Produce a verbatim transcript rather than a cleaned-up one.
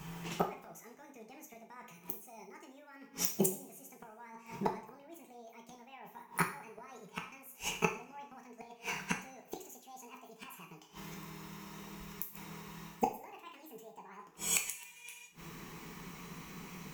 Alright folks, I'm going to demonstrate a bug. It's uh, not a new one, it's been in the system for a while, but only recently I came aware of uh, how and why it happens, and more importantly, how to fix the situation after it has happened. Let's load a track and listen to it a while.